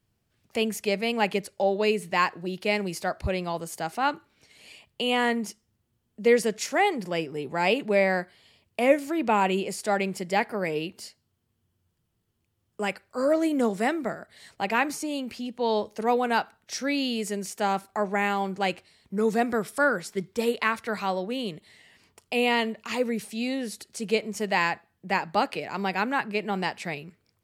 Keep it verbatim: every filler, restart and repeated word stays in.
Thanksgiving. Like it's always that weekend we start putting all the stuff up. And there's a trend lately, right? Where everybody is starting to decorate like early November. Like I'm seeing people throwing up trees and stuff around like November first, the day after Halloween. And I refused to get into that that bucket. I'm like, I'm not getting on that train.